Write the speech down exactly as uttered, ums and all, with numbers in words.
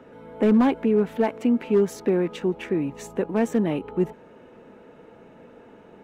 They might be reflecting pure spiritual truths that resonate with